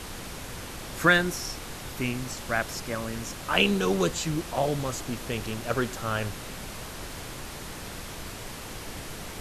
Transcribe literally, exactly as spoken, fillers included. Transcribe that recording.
Friends, fiends, rapscallions, I know what you all must be thinking every time